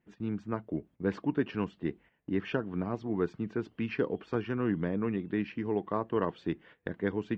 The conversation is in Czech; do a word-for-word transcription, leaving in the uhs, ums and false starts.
ním znaku. Ve skutečnosti je však v názvu vesnice spíše obsaženo jméno někdejšího lokátora vsi, jakéhosi